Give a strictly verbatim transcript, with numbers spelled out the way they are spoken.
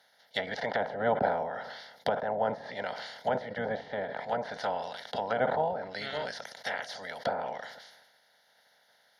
yeah, you think that's real power. But then once, you know, once you do this shit, once it's all like political and legal, it's like, that's real power.